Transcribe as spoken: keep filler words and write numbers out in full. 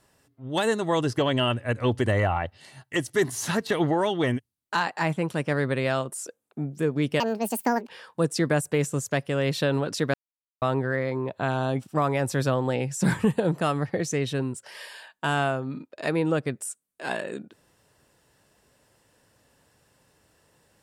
What in the world is going on at OpenAI? It's been such a whirlwind. I, I think like everybody else, the weekend was just full of, what's your best baseless speculation? What's your best mongering, uh, wrong answers only sort of conversations. Um, I mean, look, it's... Uh,